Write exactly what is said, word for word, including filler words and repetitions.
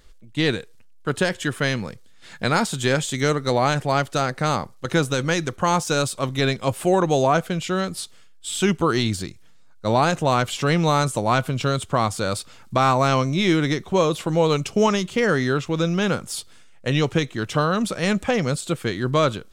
Get it. Protect your family. And I suggest you go to Goliath Life dot com because they've made the process of getting affordable life insurance super easy. Goliath Life streamlines the life insurance process by allowing you to get quotes for more than twenty carriers within minutes, and you'll pick your terms and payments to fit your budget.